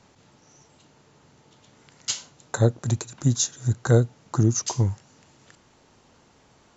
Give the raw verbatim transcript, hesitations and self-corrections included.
как прикрепить червяка к крючку